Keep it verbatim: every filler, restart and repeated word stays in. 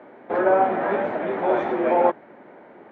We're not close to the